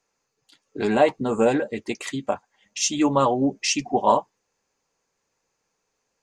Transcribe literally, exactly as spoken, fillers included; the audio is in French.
Le light novel est écrit par Chiyomaru Shikura.